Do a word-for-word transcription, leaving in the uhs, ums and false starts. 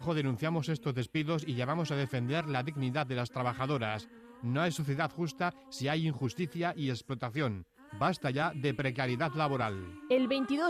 Denunciamos estos despidos y llamamos a defender la dignidad de las trabajadoras. No hay sociedad justa si hay injusticia y explotación. Basta ya de precariedad laboral. El veintidós